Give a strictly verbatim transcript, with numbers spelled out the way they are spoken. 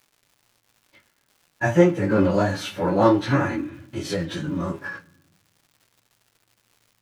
I think they're going to last for a long time, he said to the monk.